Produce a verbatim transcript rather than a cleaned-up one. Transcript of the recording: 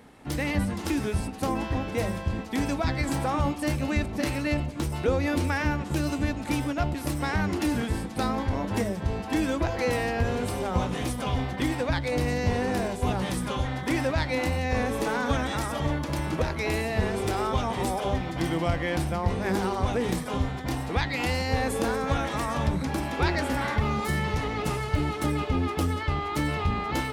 Dancing to the song, yeah. Do the walking song, take a whiff, take a lift, blow your mind, feel the rhythm, keeping up your spine. Do the song, yeah. Do the walking song, do the walking song, do the walking song, the walking song, do the walking song now, baby. The walking song, walking song.